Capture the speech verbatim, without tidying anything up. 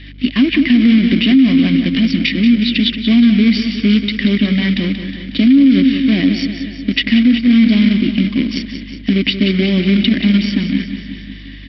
The outer covering of the general run of the peasantry was just one loose-sleeved coat or mantle, generally of fez, which covered them down to the ankles, and which they wore winter and summer.